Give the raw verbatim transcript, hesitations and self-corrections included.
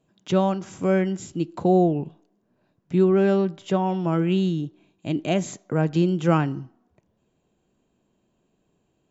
John Fearns Nicoll, Beurel Jean Marie and S Rajendran